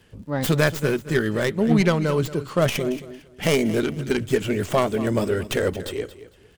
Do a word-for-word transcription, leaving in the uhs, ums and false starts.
Right. So that's the theory, right? But what we don't know is the crushing pain that it, that it gives when your father and your mother are terrible to you.